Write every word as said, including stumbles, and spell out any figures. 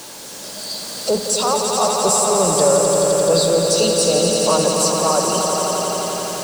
The top of the cylinder was rotating on its body.